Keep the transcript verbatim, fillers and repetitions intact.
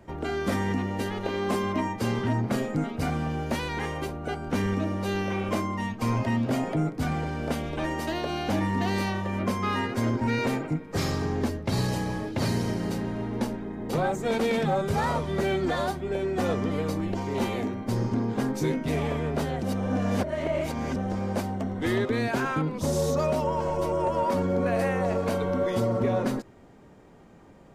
Wasn't it a lovely, lovely, lovely weekend together? Baby, I'm so